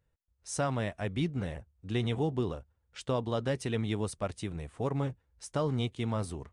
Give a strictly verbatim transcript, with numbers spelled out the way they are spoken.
Самое обидное для него было, что обладателем его спортивной формы стал некий Мазур.